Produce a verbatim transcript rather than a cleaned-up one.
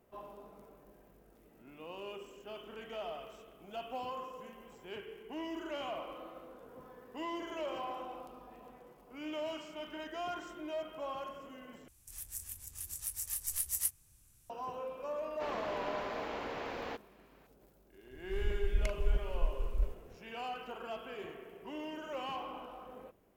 Le Sacré-Gas, n'a pas refusé. Hurrah! Hurrah! Le Sacré-Gas n'a pas refusé. Oh là là! Et la Vérone, j'ai attrapé. Hurrah!